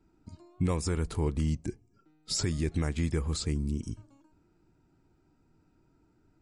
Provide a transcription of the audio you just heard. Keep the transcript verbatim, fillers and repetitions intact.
ناظر تولید سید مجید حسینی.